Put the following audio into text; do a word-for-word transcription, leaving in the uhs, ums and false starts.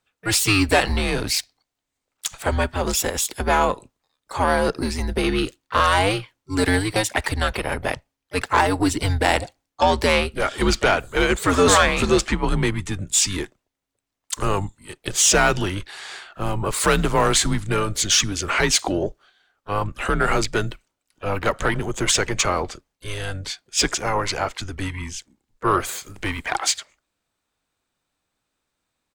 received that news from my publicist about Cara losing the baby, I literally, guys, I could not get out of bed. Like, I was in bed all day. Yeah, it was bad. And for those crying. for those people who maybe didn't see it, um, it's sadly, um, a friend of ours who we've known since she was in high school, um, her and her husband uh, got pregnant with their second child, and six hours after the baby's birth, the baby passed.